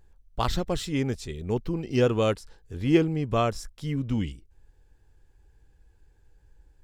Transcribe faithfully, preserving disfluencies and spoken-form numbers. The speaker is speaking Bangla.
পাশাপাশি এনেছে নতুন ইয়ারবাডস রিয়েলমি বাডস কিউ দুই